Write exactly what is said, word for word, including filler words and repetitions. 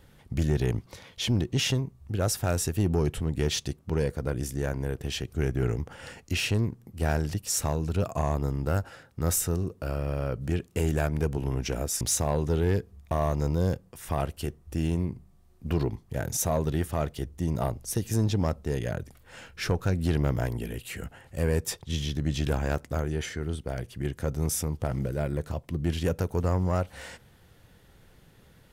bilirim. Şimdi işin biraz felsefi boyutunu geçtik. Buraya kadar izleyenlere teşekkür ediyorum. İşin geldik saldırı anında nasıl e, bir eylemde bulunacağız? Saldırı anını fark ettiğin durum, yani saldırıyı fark ettiğin an. sekizinci maddeye geldik. Şoka girmemen gerekiyor. Evet, cicili bicili hayatlar yaşıyoruz. Belki bir kadınsın, pembelerle kaplı bir yatak odan var.